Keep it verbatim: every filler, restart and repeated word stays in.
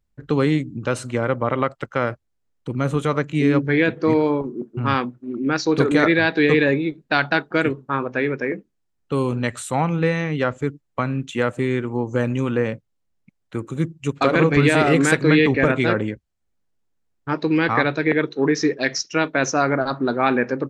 तो वही दस ग्यारह बारह लाख तक का है। तो मैं सोच रहा था कि ये हम्म, अब भैया तो हम्म, हाँ, मैं सोच तो क्या मेरी राय तो तो यही रहेगी, टाटा कर। हाँ बताइए बताइए। तो नेक्सॉन लें या फिर पंच या फिर वो वेन्यू लें? तो क्योंकि जो कर अगर वो थोड़ी सी भैया एक मैं तो सेगमेंट ये कह ऊपर रहा की था, गाड़ी है। हाँ तो मैं कह हाँ। रहा था कि अगर थोड़ी सी एक्स्ट्रा पैसा अगर आप लगा लेते तो